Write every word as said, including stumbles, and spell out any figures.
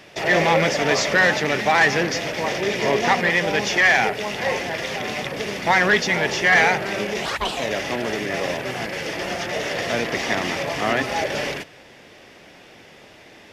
A few moments with his spiritual advisors who accompanied him to the chair. Upon reaching the chair... Hey, now, don't look at me at all. Right at the camera, all right?